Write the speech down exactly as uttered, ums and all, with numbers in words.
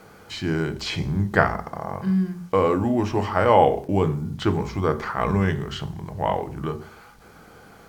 一些情感啊，嗯，呃，如果说还要问这本书在谈论一个什么的话，我觉得